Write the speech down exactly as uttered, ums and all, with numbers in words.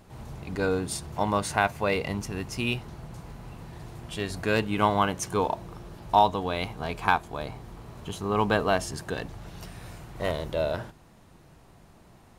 It goes almost halfway into the tee, which is good. You don't want it to go all the way, like halfway. Just a little bit less is good. And uh,